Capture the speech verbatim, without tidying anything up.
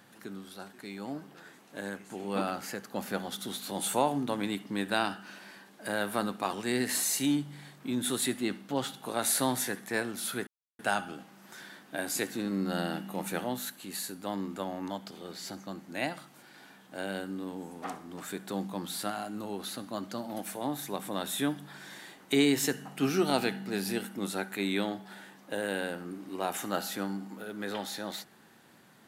Que nous accueillons euh, pour euh, cette conférence Tous Transforme. Dominique Méda euh, va nous parler si une société post-croissance est-elle souhaitable. Euh, c'est une euh, conférence qui se donne dans notre cinquantenaire. Euh, nous, nous fêtons comme ça nos cinquante ans en France, la Fondation, et c'est toujours avec plaisir que nous accueillons euh, la Fondation Maison Sciences.